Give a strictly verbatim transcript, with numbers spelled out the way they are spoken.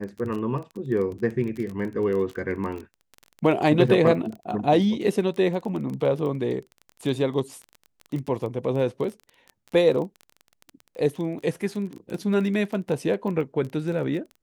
esperando más, pues yo definitivamente voy a buscar el manga. Bueno, ahí no Aunque te sea para dejan, a- conocer un ahí poco. ese no te deja como en un pedazo donde sí o sí algo s- importante pasa después, pero es un, es que es un, es un anime de fantasía con recuentos de la vida.